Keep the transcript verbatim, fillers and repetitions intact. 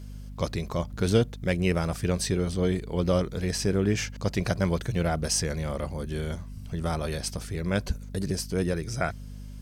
Katinka között, meg nyilván a finanszírozói oldal részéről is. Katinkát nem volt könnyű rábeszélni arra, hogy, hogy vállalja ezt a filmet. Egyrészt ő egy elég zárt